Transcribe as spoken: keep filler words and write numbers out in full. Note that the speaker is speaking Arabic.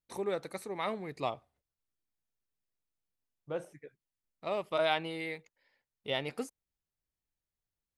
يدخلوا يتكاثروا معاهم ويطلعوا. بس كده. اه فيعني، يعني قصة.